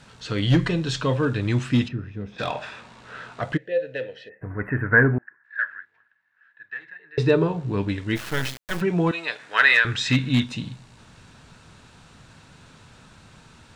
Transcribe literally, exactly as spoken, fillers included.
so you can discover the new features yourself. I prepared a demo system which is available to everyone. The data in this demo will be refreshed every morning at one A M C E T.